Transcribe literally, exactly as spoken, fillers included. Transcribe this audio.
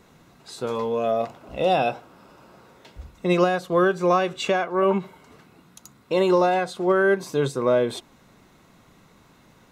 So, uh, yeah. Any last words, live chat room? Any last words? There's the live